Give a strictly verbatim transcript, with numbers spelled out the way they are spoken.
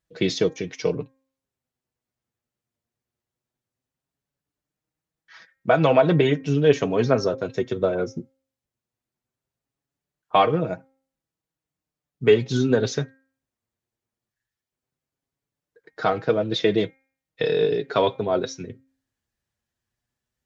Kıyısı yok çünkü Çorlu'nun. Ben normalde Beylikdüzü'nde yaşıyorum. O yüzden zaten Tekirdağ yazdım. Harbi mi? Beylikdüzü'nün neresi? Kanka ben de şeydeyim. Ee, Kavaklı Mahallesi'ndeyim.